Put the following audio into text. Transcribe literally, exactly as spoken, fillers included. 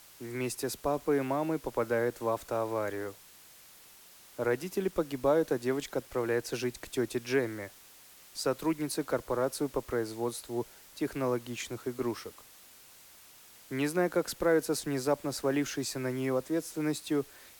Вместе с папой и мамой попадает в автоаварию. Родители погибают, а девочка отправляется жить к тете Джемме, сотруднице корпорации по производству технологичных игрушек. Не зная, как справиться с внезапно свалившейся на нее ответственностью,